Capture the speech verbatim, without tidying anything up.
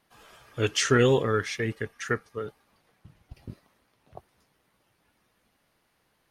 A trill or shake a triplet.